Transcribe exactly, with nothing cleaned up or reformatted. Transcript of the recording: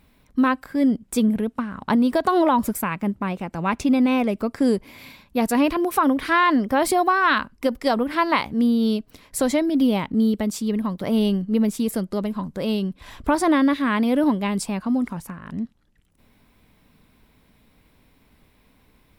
มากขึ้นจริงหรือเปล่าอันนี้ก็ต้องลองศึกษากันไปค่ะแต่ว่าที่แน่ๆเลยก็คืออยากจะให้ท่านผู้ฟังทุกท่านก็เชื่อว่าเกือบๆทุกท่านแหละมีโซเชียลมีเดียมีบัญชีเป็นของตัวเองมีบัญชีส่วนตัวเป็นของตัวเองเพราะฉะนั้นนะคะในเรื่องของการแชร์ข้อมูลข่าวสาร